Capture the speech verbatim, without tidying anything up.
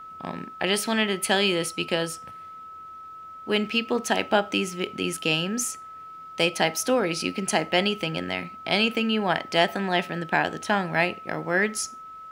Um, I just wanted to tell you this because when people type up these these games, they type stories. You can type anything in there. Anything you want. Death and life are in the power of the tongue, right? Our words.